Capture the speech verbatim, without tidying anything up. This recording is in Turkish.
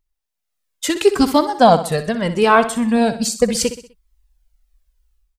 Çünkü kafanı dağıtıyor değil mi? Diğer türlü işte bir şey